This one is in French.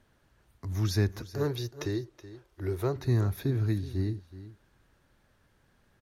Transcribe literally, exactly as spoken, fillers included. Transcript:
Vous êtes invité le vingt et un février